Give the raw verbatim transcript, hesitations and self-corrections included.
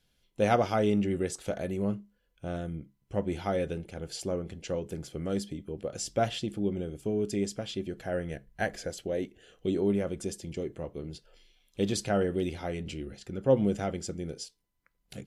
They have a high injury risk for anyone, um, probably higher than kind of slow and controlled things for most people, but especially for women over forty, especially if you're carrying excess weight or you already have existing joint problems, they just carry a really high injury risk. And the problem with having something that's like